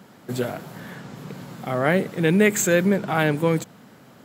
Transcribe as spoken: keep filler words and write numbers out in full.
Good job. All right, in the next segment, I am going to